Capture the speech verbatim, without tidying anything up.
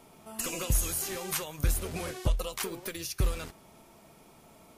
Kom gallë së visë që jo më zonë, ves nuk mu e patra tu të rishkërojnë.